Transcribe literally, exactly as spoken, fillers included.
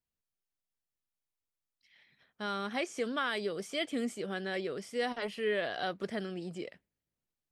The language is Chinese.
嗯，还行吧，有些挺喜欢的，有些还是，呃，不太能理解。